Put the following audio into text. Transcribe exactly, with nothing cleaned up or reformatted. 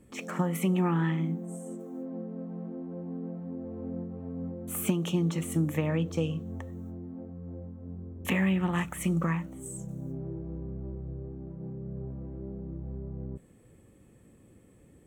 to closing your eyes. Sink into some very deep, very relaxing breaths.